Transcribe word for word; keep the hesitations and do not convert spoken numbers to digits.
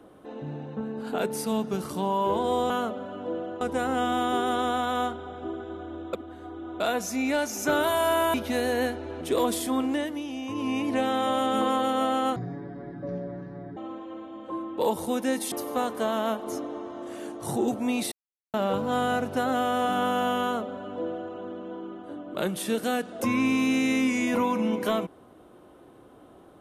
حتی بخوام آدم بعضی از زنی که جاشون نمیرم با خودت فقط خوب میشردم. من چقدر دیرون غم